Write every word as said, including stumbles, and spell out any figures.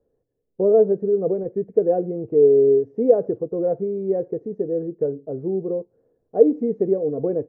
Podrás recibir una buena crítica de alguien que sí hace fotografías, que sí se dedica al, al rubro. Ahí sí sería una buena